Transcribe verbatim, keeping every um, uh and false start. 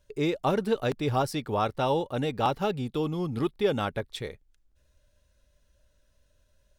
એ અર્ધ ઐતિહાસિક વાર્તાઓ અને ગાથાગીતોનું નૃત્ય નાટક છે.